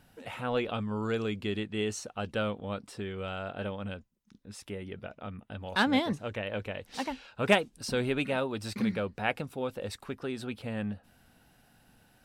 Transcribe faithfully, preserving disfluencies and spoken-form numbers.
Hallie, I'm really good at this. I don't want to. Uh, I don't want to scare you, but I'm. I'm awesome. I'm in. This. Okay. Okay. Okay. Okay. So here we go. We're just going to go back and forth as quickly as we can.